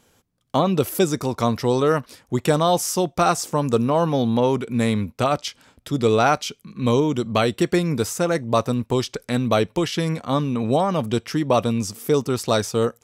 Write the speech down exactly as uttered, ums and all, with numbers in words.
On the physical controller, we can also pass from the normal mode named Touch to the Latch mode by keeping the Select button pushed and by pushing on one of the three buttons Filter Slicer